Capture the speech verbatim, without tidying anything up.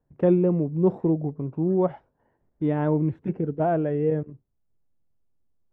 بنتكلم وبنخرج وبنروح يعني، وبنفتكر بقى الأيام.